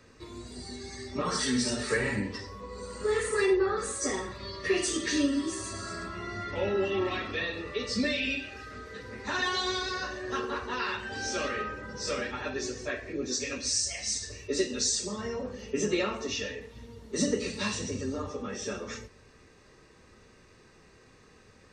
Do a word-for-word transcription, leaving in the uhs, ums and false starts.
Master is our friend. Where's my master? Pretty please. Oh, all right then. It's me. Sorry, sorry. I have this effect. People just get obsessed. Is it the smile? Is it the aftershave? Is it the capacity to laugh at myself?